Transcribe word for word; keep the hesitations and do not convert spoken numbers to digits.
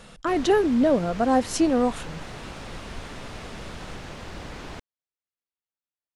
I don't know her, but I've seen her often.